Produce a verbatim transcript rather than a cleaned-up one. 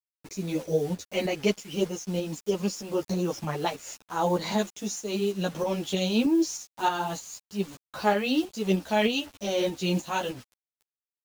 year old and I get to hear these names every single day of my life. I would have to say LeBron James, uh, Steve Curry, Stephen Curry, and James Harden.